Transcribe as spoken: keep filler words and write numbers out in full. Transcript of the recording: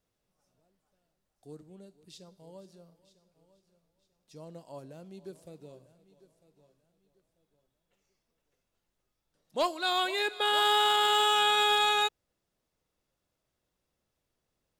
قربونت بشم آقا جان، جان عالمی به فدا. مولای من